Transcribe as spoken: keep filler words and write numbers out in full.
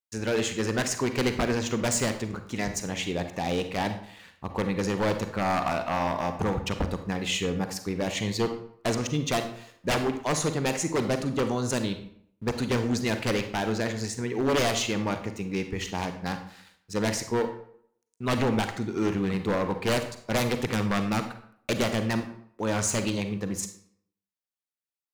és ugye azért mexikói kerékpározásról beszéltünk a kilencvenes évek tájékán, akkor még azért voltak a, a, a pro csapatoknál is mexikói versenyzők. Ez most nincsen, de amúgy az, hogyha Mexikót be tudja vonzani, be tudja húzni a kerékpározás, az hiszem egy óriási ilyen marketing lépés lehetne. Ez a Mexikó nagyon meg tud őrülni dolgokért, rengetegen vannak, egyáltalán nem olyan szegények, mint amit